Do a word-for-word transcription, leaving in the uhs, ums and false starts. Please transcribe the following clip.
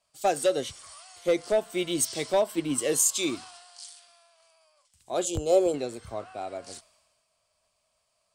فاز داداش پکافیریز پکافیریز اسکیل حاجی نمیندازه کارت به ابرفضل.